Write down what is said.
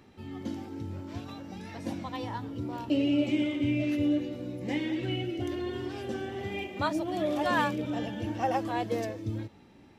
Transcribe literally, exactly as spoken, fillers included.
Pasok pa kaya ang iba? Masok din ka. Father.